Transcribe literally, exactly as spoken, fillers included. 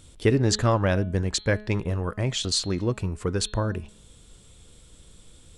Kit and his comrade had been expecting and were anxiously looking for this party.